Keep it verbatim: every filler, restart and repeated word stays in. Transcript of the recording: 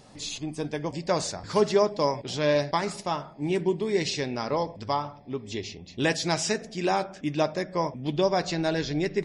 Wincentego Witosa. Chodzi o to, że państwa nie buduje się na rok, dwa lub dziesięć, lecz na setki lat i dlatego budować je należy nie tylko